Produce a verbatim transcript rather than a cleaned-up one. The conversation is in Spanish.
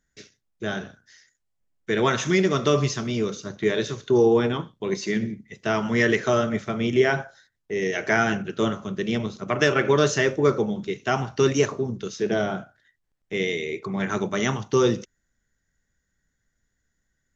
Claro. Pero bueno, yo me vine con todos mis amigos a estudiar, eso estuvo bueno, porque si bien estaba muy alejado de mi familia, eh, acá entre todos nos conteníamos. Aparte recuerdo esa época como que estábamos todo el día juntos, era eh, como que nos acompañamos todo el